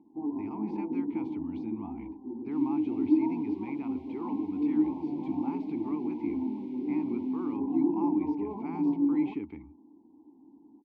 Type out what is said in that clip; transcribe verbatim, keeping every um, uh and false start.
They always have their customers in mind. Their modular seating is made out of durable materials to last and grow with you. And with Burrow, you always get fast, free shipping.